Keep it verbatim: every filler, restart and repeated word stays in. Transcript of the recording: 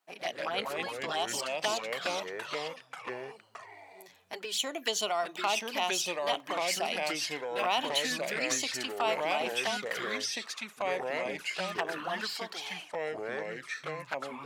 at mindfully blessed dot com. And be sure to visit our podcast sure visit our network podcast site, gratitude three sixty-five life dot com. Have a wonderful day.